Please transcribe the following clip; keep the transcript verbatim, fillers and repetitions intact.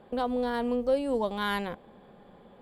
ทำงานมึงก็อยู่กับงานอ่ะ